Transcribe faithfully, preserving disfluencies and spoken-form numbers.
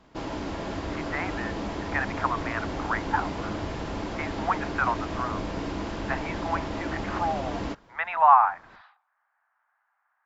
See, David is going to become a man of great power. He's going to sit on the throne, and he's going to control many lives.